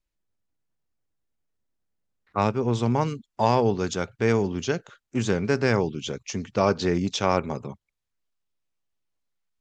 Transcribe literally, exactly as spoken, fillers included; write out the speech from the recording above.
Abi o zaman A olacak, B olacak, üzerinde D olacak. Çünkü daha C'yi çağırmadı.